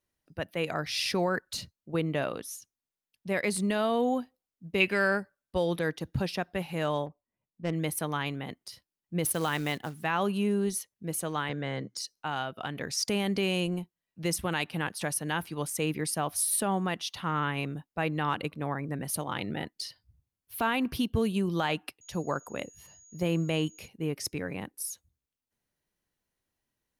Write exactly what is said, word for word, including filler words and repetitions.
but they are short windows. There is no bigger boulder to push up a hill than misalignment. Misalignment of values, misalignment of understanding. This one I cannot stress enough. You will save yourself so much time by not ignoring the misalignment. Find people you like to work with. They make the experience.